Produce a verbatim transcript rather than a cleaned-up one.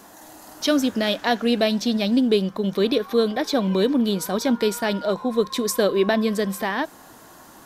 Trong dịp này, Agribank chi nhánh Ninh Bình cùng với địa phương đã trồng mới một nghìn sáu trăm cây xanh ở khu vực trụ sở Ủy ban Nhân dân xã.